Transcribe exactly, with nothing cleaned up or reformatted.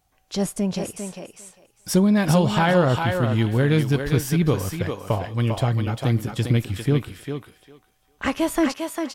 Just in case. Just in case. So in that so whole in that hierarchy, hierarchy for you, where does you, the where placebo, does the placebo effect fall when you're talking about things that just make you feel good? I guess I, I guess I